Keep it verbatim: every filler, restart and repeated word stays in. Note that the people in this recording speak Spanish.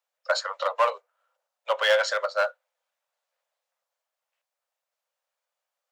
Va a ser un transbordo. No podía hacer más nada.